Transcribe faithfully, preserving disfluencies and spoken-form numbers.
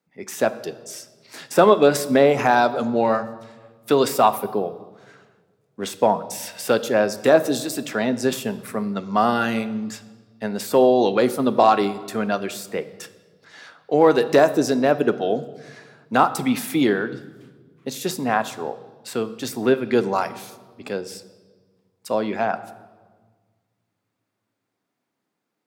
Acceptance. Some of us may have a more philosophical response, such as death is just a transition from the mind and the soul away from the body to another state. Or that death is inevitable, not to be feared, it's just natural. So just live a good life because it's all you have.